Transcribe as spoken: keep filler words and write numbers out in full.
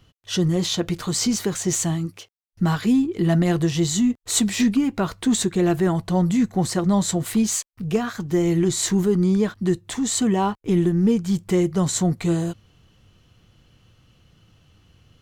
Genèse chapitre six, verset cinq. Marie, la mère de Jésus, subjuguée par tout ce qu'elle avait entendu concernant son fils, gardait le souvenir de tout cela et le méditait dans son cœur.